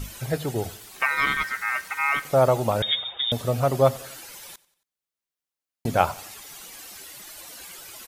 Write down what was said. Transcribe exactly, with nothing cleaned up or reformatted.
해주고 라고 말하는 그런 하루가 입니다.